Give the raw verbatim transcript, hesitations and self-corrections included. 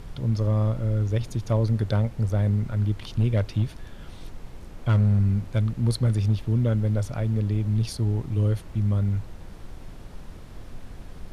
unserer äh, sechzigtausend Gedanken seien angeblich negativ. Ähm, dann muss man sich nicht wundern, wenn das eigene Leben nicht so läuft, wie man